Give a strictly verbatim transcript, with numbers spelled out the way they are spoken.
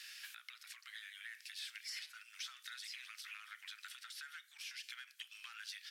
la plataforma aquella Lloret, que és estar amb nosaltres i que nosaltres la recolzem. De fet, els tres recursos que vam tombar la gent